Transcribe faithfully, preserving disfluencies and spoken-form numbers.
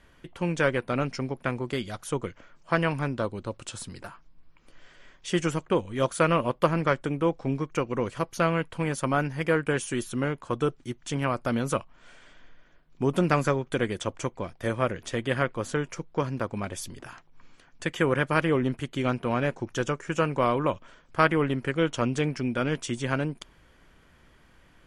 통제하겠다는 중국 당국의 약속을 환영한다고 덧붙였습니다. 시 주석도 역사는 어떠한 갈등도 궁극적으로 협상을 통해서만 해결될 수 있음을 거듭 입증해왔다면서 모든 당사국들에게 접촉과 대화를 재개할 것을 촉구한다고 말했습니다. 특히 올해 파리올림픽 기간 동안의 국제적 휴전과 아울러 파리올림픽을 전쟁 중단을 지지하는